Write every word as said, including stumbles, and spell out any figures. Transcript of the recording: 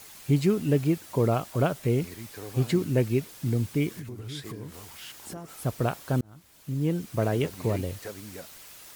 ᱦᱤᱡᱩᱜ ᱞᱟᱹᱜᱤᱫ ᱠᱚᱲᱟ ᱚᱲᱟᱜ ᱛᱮ ᱦᱤᱡᱩᱜ ᱞᱟᱹᱜᱤᱫ ᱞᱩᱝᱛᱤ ᱵᱩᱲᱦᱤ ᱠᱚ ᱥᱟᱵ ᱥᱟᱯᱲᱟᱜ ᱠᱟᱱᱟ ᱧᱮᱞ ᱵᱟᱲᱟᱭᱮᱫ ᱠᱚᱣᱟᱞᱮ ᱾